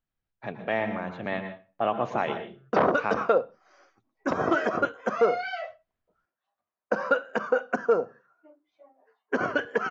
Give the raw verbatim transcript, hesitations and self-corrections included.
แผ่นแป้งมาใช่ไหมแล้วเราก็ใส่ครับ